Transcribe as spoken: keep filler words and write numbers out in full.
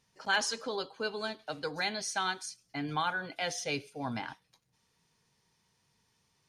Classical equivalent of the Renaissance and modern essay format.